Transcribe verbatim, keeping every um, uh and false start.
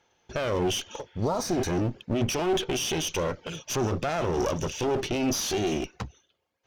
Paris, Washington rejoined her sister for the Battle of the Philippine Sea.